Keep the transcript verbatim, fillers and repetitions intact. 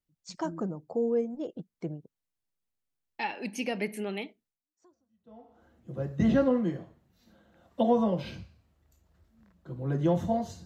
近くの公園に行ってみる。あ、うちが別のね。On va être déjà dans le mur. En revanche, comme on l'a dit en France,